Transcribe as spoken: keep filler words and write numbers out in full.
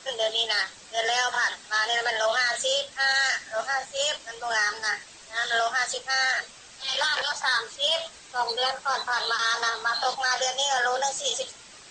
ขึ้นเดือนนี้นะเดือนแล้วผ่านมาเนี่ยมันโลห้าสิบห้าโลห้าสิบมันโบราณนะนะมันโลห้าสิบห้าในรอบโลสามสิบสองเดือนก่อนผ่านมานะมาตกมาเดือนนี้โลหนึ่งสี่สิบ